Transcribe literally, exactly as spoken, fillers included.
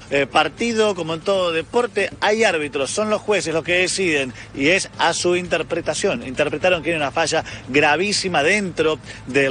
Eh, partido, como en todo deporte, hay árbitros, son los jueces los que deciden y es a su interpretación. Interpretaron que hay una falla gravísima dentro del